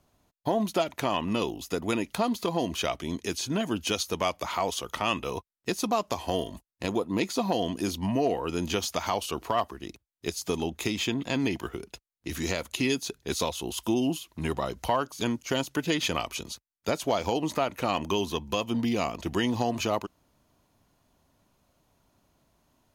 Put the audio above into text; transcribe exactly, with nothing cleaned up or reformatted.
Homes dot com knows that when it comes to home shopping, it's never just about the house or condo. It's about the home. And what makes a home is more than just the house or property. It's the location and neighborhood. If you have kids, it's also schools, nearby parks, and transportation options. That's why Homes dot com goes above and beyond to bring home shoppers